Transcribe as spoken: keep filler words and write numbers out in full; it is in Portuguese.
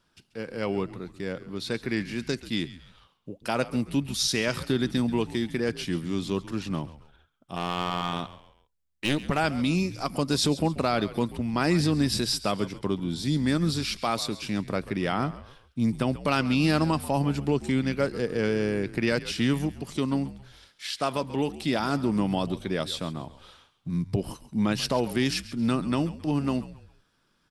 é, é outra, que é você acredita que o cara com tudo certo ele tem um bloqueio criativo e os outros não. Ah, para mim aconteceu o contrário. Quanto mais eu necessitava de produzir, menos espaço eu tinha para criar. Então, para mim, era uma forma de bloqueio é, é, criativo, porque eu não estava bloqueado o meu modo criacional. Por, mas talvez não, não por não